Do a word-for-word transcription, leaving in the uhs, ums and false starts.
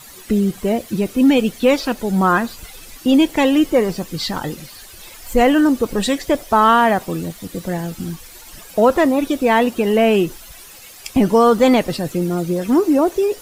Πείτε γιατί μερικές από εμάς είναι καλύτερες από τις άλλες. Θέλω να μου το προσέξετε πάρα πολύ αυτό το πράγμα. Όταν έρχεται η άλλη και λέει εγώ δεν έπεσα θύμα βιασμού, διότι